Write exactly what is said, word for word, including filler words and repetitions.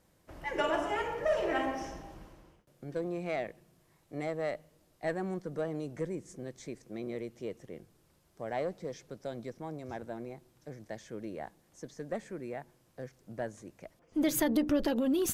Εδώ μας είναι plinac. Ndonjëherë, neve edhe mund të bëhemi gricë në çift me njëri tjetrin, por ajo që e shpëton gjithmonë një marrëdhënie është dashuria, sepse dashuria është bazike. Ndërsa dy protagonistë